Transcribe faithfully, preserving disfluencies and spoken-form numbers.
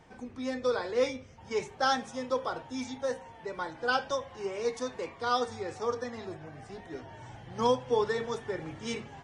cumpliendo la ley y están siendo partícipes de maltrato y de hechos de caos y desorden en los municipios. No podemos permitir